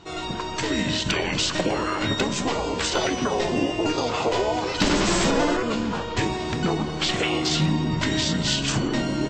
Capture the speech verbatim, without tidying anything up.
Please don't squirm. Those roads I know with a heart firm. Ain't no chance you, this is true.